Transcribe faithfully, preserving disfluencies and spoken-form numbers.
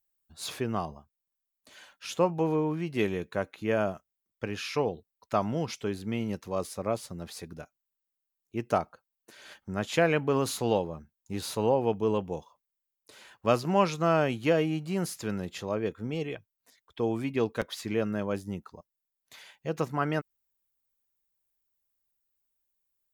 с финала. Чтобы вы увидели, как я пришел к тому, что изменит вас раз и навсегда. Итак, вначале было Слово, и Слово было Бог. Возможно, я единственный человек в мире, кто увидел, как Вселенная возникла. Этот момент